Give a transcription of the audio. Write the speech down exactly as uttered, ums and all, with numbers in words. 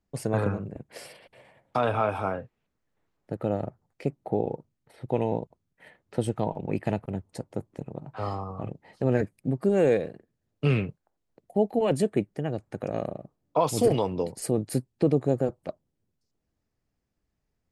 狭くなるんうん。だよ。はいはいはい。だから結構そこの図書館はもう行かなくなっちゃったっていうのがあある。あ。でもね、僕、うん。高校は塾行ってなかったから、あ、もうずっと、そうなんだ。そう、ずっと独学だった。